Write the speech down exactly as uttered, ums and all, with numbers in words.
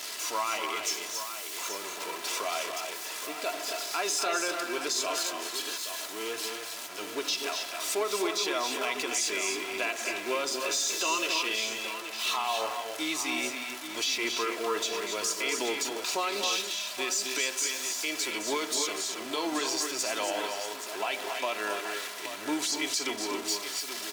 fried, quote unquote fried. It does. I started with the soft note, with the Wych Elm. For the Wych Elm, I can say that it was astonishing how easy the Shaper Origin was able to plunge this bit into the wood, so no resistance at all, like butter, it moves into the wood.